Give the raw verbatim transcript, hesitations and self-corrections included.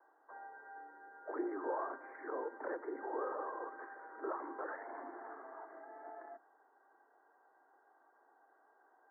We watch your petty world slumbering.